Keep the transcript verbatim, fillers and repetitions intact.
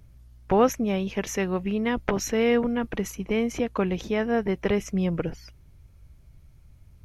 Bosnia y Herzegovina posee una presidencia colegiada de tres miembros.